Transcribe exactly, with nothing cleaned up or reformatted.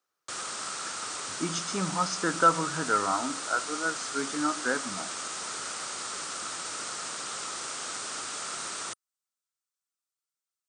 Each team hosted doubleheader rounds as well as regional derby matches.